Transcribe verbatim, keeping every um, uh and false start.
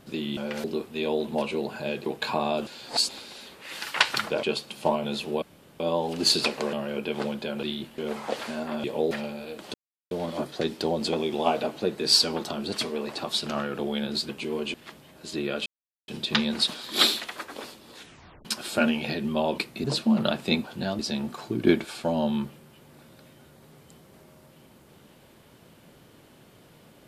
The, uh, the, the old module had your card. That's just fine as well. Well, this is a scenario. I never went down to the, uh, the old uh, Dawn. I played Dawn's Early Light. I played this several times. It's a really tough scenario to win as the Georgia, as the Argentinians. Fanning Head Mob. This one, I think, now is included from